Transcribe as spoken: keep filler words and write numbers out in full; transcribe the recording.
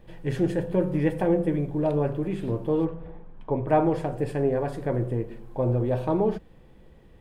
es un sector directamente vinculado al turismo. Todos compramos artesanía, básicamente, cuando viajamos.